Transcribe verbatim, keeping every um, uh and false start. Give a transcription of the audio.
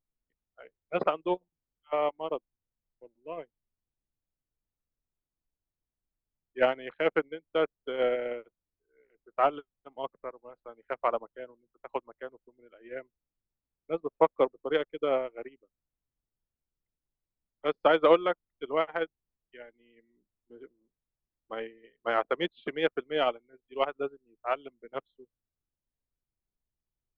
أيوة. ناس عندهم آه، مرض. والله يعني يخاف ان انت ت- تتعلم اكتر، مثلا يخاف على مكانه ان انت تاخد مكانه في يوم من الايام. ناس بتفكر بطريقه كده غريبه. بس عايز اقول لك الواحد يعني م- ما ي- ما يعتمدش مية في المية على الناس دي. الواحد لازم يتعلم بنفسه.